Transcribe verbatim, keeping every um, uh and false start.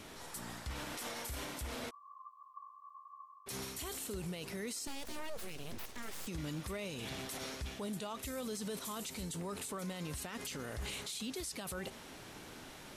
Pet food makers say their ingredients are human grade. When Doctor Elizabeth Hodgkins worked for a manufacturer, she discovered